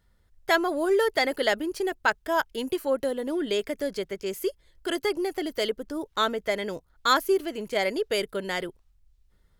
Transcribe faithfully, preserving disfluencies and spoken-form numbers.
తమ ఊళ్ళో తనకు లభించిన పక్కా ఇంటి ఫోటోలను లేఖతో జతచేసి కృతజ్ఞతలు తెలుపుతూ ఆమె తనను ఆశీర్వదించారని పేర్కొన్నారు.